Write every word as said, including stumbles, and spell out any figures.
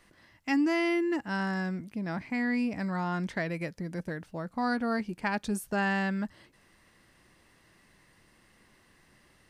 And then, um, you know, Harry and Ron try to get through the third floor corridor. He catches them.